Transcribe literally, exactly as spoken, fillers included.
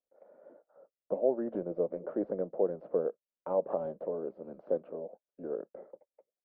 The whole region is of increasing importance for alpine tourism in Central Europe.